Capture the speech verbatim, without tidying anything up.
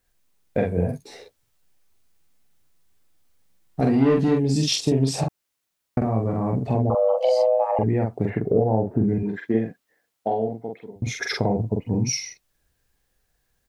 Evet. Hani yediğimiz içtiğimiz her beraber abi tamam. Bir yaklaşık on altı günlük bir Avrupa turumuz, küçük Avrupa turumuz.